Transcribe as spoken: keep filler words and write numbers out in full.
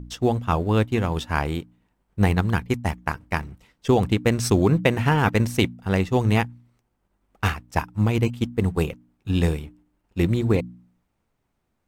ช่วง power ที่เราใช้ในน้ำหนักที่แตกต่างกันช่วงที่เป็นศูนย์เป็นห้าเป็นสิบอะไรช่วงเนี้ยอาจจะไม่ได้คิดเป็นเวทเลยหรือมีเวท